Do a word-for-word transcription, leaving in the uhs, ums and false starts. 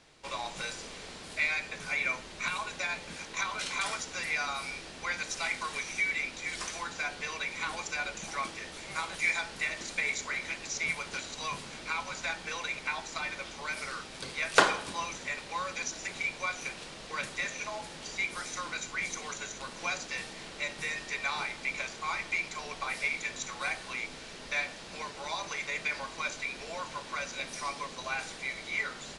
office, and uh, you know, how did that, how did, how was the, um, where the sniper was shooting to towards that building, how was that obstructed? How did you have dead space where you couldn't see with the slope? How was that building outside of the perimeter yet so close? And were, this is the key question, were additional Secret Service resources requested and then denied? Because I'm being told by agents directly that more broadly they've been requesting more from President Trump over the last few years.